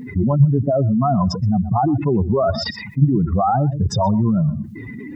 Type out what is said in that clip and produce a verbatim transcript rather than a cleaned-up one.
one hundred thousand miles and a body full of rust into a drive that's all your own.